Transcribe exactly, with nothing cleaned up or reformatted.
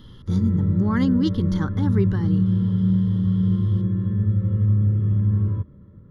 Then in the morning we can tell everybody.